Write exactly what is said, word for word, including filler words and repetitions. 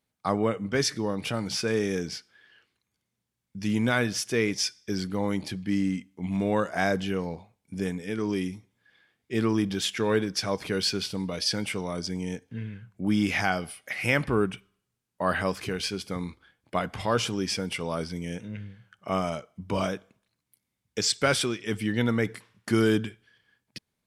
I what basically what I'm trying to say is the United States is going to be more agile than Italy. Italy destroyed its healthcare system by centralizing it. Mm. We have hampered our healthcare system by partially centralizing it. Mm. Uh, but especially if you're going to make good